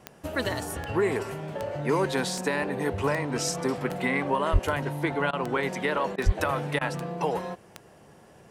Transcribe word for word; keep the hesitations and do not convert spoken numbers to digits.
For this. Really? You're just standing here playing this stupid game while I'm trying to figure out a way to get off this dog-gasted port.